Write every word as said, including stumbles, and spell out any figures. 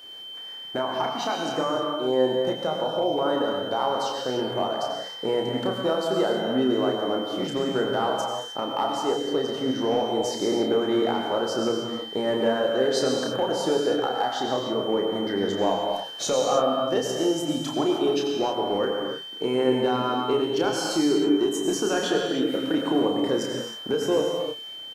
Now, HockeyShot has gone and picked up a whole line of balance training products, and to be perfectly honest with you, I really like them. I'm a huge believer in balance. Um, obviously, it plays a huge role in skating ability, athleticism, and uh, there are some components to it that actually help you avoid injury as well. So um, this is the twenty inch wobble board, and um, it adjusts to, it's, this is actually a pretty, a pretty cool one, because this little